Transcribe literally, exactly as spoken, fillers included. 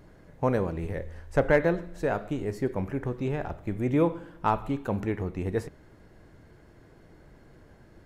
होने वाली है। सबटाइटल से आपकी एसईओ कंप्लीट होती है, आपकी वीडियो आपकी कंप्लीट होती है। जैसे